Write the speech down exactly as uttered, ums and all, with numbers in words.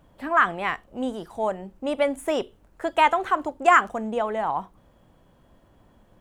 ข้างหลังเนี่ยมีกี่คนมีเป็นสิบคือแกต้องทำทุกอย่างคนเดียวเลยเหรอ